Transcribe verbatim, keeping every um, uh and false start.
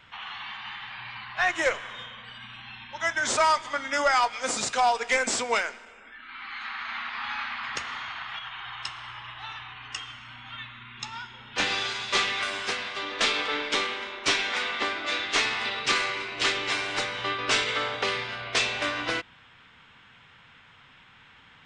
Thank you. We're going to do a song from the new album. This is called Against the Wind.